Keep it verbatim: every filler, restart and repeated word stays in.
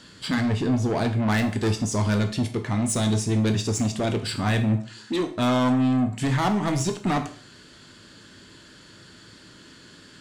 wahrscheinlich im so allgemeinen Gedächtnis auch relativ bekannt sein, deswegen werde ich das nicht weiter beschreiben. Ähm, wir haben am siebten April